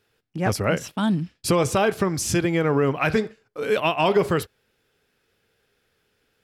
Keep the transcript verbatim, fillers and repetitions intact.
Yeah, that's right. It's fun. So aside from sitting in a room, I think I'll go first.